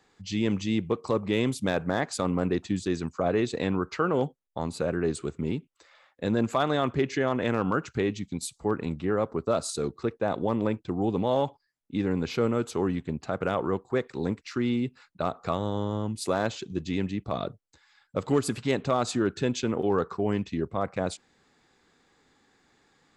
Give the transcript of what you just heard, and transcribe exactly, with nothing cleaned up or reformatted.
G M G Book Club Games, Mad Max on Monday, Tuesdays, and Fridays, and Returnal on Saturdays with me. And then finally on Patreon and our merch page, you can support and gear up with us. So click that one link to rule them all, either in the show notes or you can type it out real quick, linktree.com slash the GMG pod. Of course, if you can't toss your attention or a coin to your podcast